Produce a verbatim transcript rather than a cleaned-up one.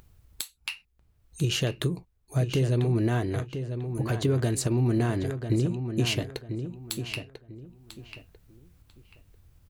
ishatu watezamu omunaana okagibaganisamu omunaana ni ishatu.